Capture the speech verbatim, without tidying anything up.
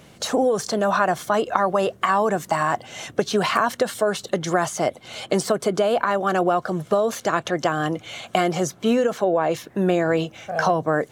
tools to know how to fight our way out of that, but you have to first address it. And so today I want to welcome both Doctor Don and his beautiful wife, Mary right. Colbert.